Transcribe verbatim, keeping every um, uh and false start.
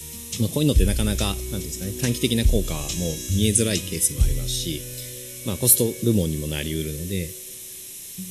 まあ、こういうのってなかなか、なんていうんですかね、短期的な効果も見えづらいケースもありますし、まあ、コスト部門にもなり得るので、